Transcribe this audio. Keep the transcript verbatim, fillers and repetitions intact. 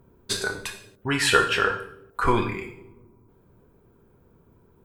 assistant, researcher, coolie.